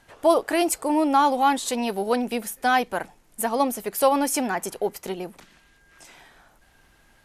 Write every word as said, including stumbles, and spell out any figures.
По Кринському на Луганщині вогонь вів снайпер. Загалом зафіксовано сімнадцять обстрілів.